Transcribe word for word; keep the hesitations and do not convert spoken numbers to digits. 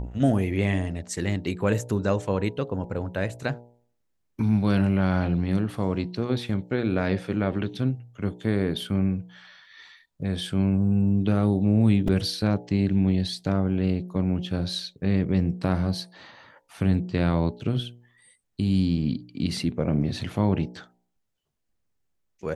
Muy bien, excelente. ¿Y cuál es tu D A O favorito como pregunta extra? Bueno, la, el mío, el favorito siempre, Life el Ableton. Creo que es un, es un D A O muy versátil, muy estable, con muchas eh, ventajas frente a otros. Y, y sí, para mí es el favorito.